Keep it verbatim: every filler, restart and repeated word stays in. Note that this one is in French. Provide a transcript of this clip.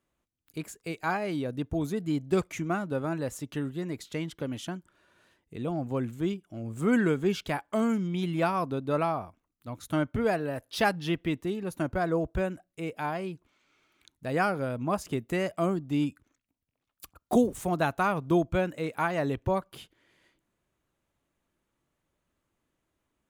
X A I a déposé des documents devant la Securities and Exchange Commission. Et là, on va lever, on veut lever jusqu'à un milliard de dollars. Donc, c'est un peu à la ChatGPT, là, c'est un peu à l'OpenAI. D'ailleurs, euh, Musk était un des cofondateurs d'OpenAI à l'époque.